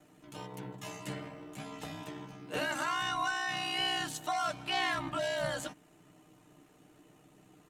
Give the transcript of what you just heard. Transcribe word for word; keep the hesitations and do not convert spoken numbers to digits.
The highway is for gamblers.